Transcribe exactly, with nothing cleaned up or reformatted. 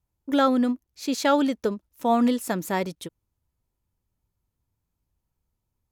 ഗ്ലൗനും ശിശൗലിത്തും ഫോണിൽ സംസാരിച്ചു.